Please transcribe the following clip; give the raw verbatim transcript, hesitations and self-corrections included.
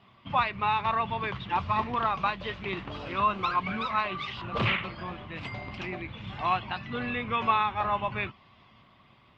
five mga karopa webs, napakamura, budget meal. Ayun, mga blue eyes, Labrador Golden, three weeks. O, tatlong linggo mga karopa webs.